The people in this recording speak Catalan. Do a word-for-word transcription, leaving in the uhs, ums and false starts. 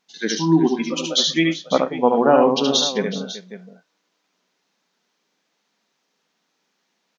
és un logotip específic per commemorar l'onze de setembre.